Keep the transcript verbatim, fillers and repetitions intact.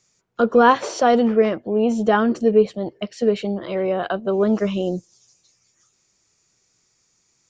A glass-sided ramp leads down to the basement exhibition area of the Lingerhain.